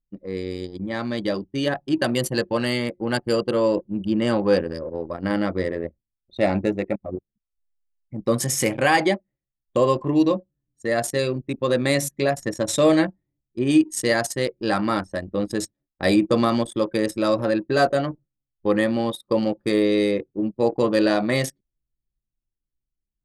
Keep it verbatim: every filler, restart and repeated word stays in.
eh, ñame, yautía y también se le pone una que otro guineo verde o banana verde, o sea, antes de que madure. Entonces se raya todo crudo, se hace un tipo de mezcla, se sazona y se hace la masa. Entonces ahí tomamos lo que es la hoja del plátano, ponemos como que un poco de la mezcla.